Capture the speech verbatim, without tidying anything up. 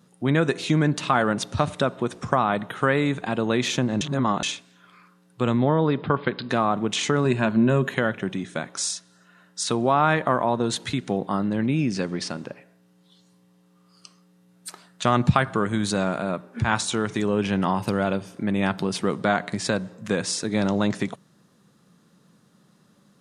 We know that human tyrants puffed up with pride crave adulation and homage, but a morally perfect God would surely have no character defects. So why are all those people on their knees every Sunday? John Piper, who's a, a pastor, theologian, author out of Minneapolis, wrote back. He said this, again, a lengthy quote.